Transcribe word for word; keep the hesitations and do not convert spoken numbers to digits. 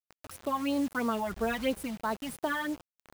coming from our projects in Pakistan.